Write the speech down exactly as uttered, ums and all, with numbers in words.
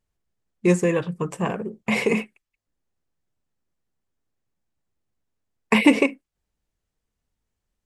Yo soy la responsable.